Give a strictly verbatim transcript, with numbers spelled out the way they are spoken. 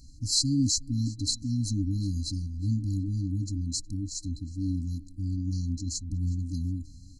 The sun spread disposing rays, and one by one regiments burst into view like one man just born of the earth.